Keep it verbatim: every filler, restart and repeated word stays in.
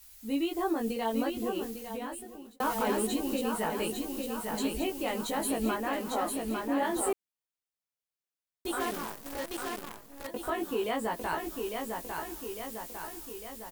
विविध मंदिरांमध्ये व्यासपूजा आयोजित केली जाते, जिथे त्यांच्या सन्मानार्थ फुलांचे अर्पण केल्या जातात केल्या जातात केल्या जातात केल्या जातात